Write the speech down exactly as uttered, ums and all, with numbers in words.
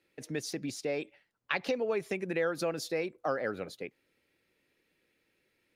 against Mississippi State. I came away thinking that Arizona State or Arizona State.